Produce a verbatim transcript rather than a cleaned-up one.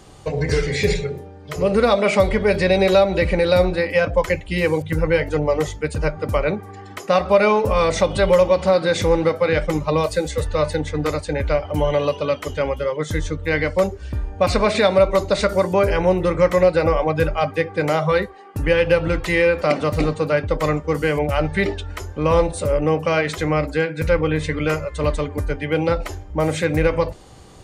ভিডিওটি শেষ করি। বন্ধুরা, আমরা সংক্ষেপে জেনে নিলাম, দেখে নিলাম যে এয়ার পকেট কি এবং কিভাবে একজন মানুষ বেঁচে থাকতে পারেন। তারপরেও সবচেয়ে বড় কথা যে সুমন ব্যাপারী এখন ভালো আছেন, সুস্থ আছেন, সুন্দর আছেন, এটা মহান আল্লাহ তাআলার প্রতি আমাদের অবশ্যই শুকরিয়া জ্ঞাপন। পাশাপাশি আমরা প্রত্যাশা করব এমন দুর্ঘটনা যেন আমাদের আর দেখতে না হয়। বিআইডব্লিউটিএ তার যথাযথ দায়িত্ব পালন করবে এবং আনফিট লঞ্চ, নৌকা, স্টিমার যেটা বলি সেগুলো চলাচল করতে দিবেন না। মানুষের নিরাপত্তা